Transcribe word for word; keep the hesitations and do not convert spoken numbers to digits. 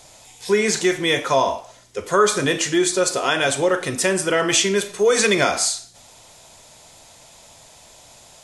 Please give me a call. The person that introduced us to ionized water contends that our machine is poisoning us.